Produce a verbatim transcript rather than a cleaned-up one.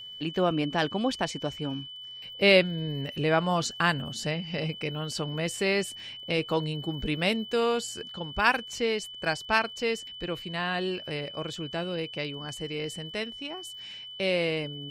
delito ambiental. Como esta situación? Eh, levamos anos, eh, que non son meses, eh, con incumprimentos, con parches, tras parches, pero ao final eh, o resultado é que hai unha serie de sentencias, eh,